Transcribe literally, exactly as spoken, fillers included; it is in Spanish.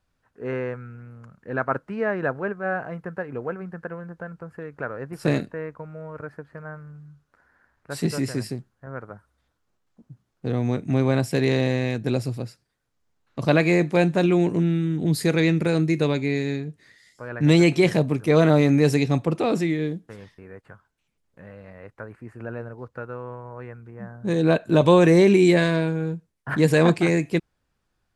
eh, en la partida y la vuelve a intentar y lo vuelve a intentar y vuelve a intentar. Entonces, claro, es Sí, diferente cómo recepcionan las sí, sí, sí, situaciones, sí. es verdad. Pero muy, muy buena serie de las sofás. Ojalá que puedan darle un, un- un cierre bien redondito para que Para que la no gente haya se quede quejas, porque satisfecha. bueno, hoy en día se quejan por todo, así que Sí, sí, de hecho. Eh, está difícil darle el gusto a todo hoy en día. eh, la, la pobre Ellie ya, ya sabemos que, que